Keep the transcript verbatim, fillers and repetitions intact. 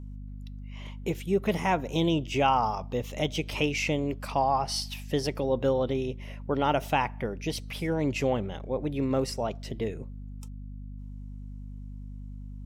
If you could have any job, if education, cost, physical ability were not a factor, just pure enjoyment, what would you most like to do?